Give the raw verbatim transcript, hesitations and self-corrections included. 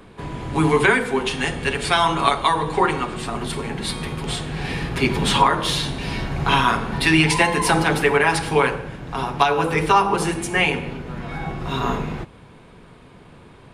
We were very fortunate that it found, our, our recording of it found its way into some people's, people's hearts, uh, to the extent that sometimes they would ask for it uh, by what they thought was its name. Um,